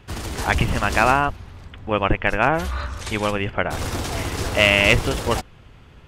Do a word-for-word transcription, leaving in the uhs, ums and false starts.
Aquí se me acaba. Vuelvo a recargar y vuelvo a disparar. Eh, esto es por